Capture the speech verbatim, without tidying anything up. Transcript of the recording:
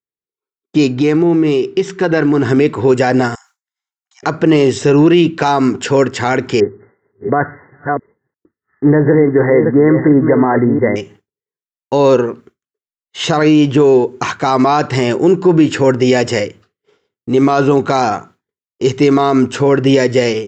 कि गेमों में इस कदर मुनहमिक हो जाना, अपने ज़रूरी काम छोड़ छाड़ के बस सब नज़रें जो है गेम पे जमा ली जाए और शरई जो अहकामात हैं उनको भी छोड़ दिया जाए, नमाज़ों का एहतिमाम छोड़ दिया जाए,